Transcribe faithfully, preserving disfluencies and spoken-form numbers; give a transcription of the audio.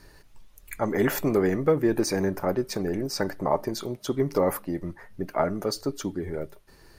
Am elften November wird es einen traditionellen Sankt Martins-Umzug im Dorf geben, mit allem was dazugehört.